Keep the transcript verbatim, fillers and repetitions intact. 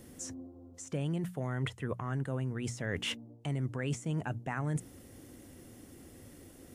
staying informed through ongoing research, and embracing a balanced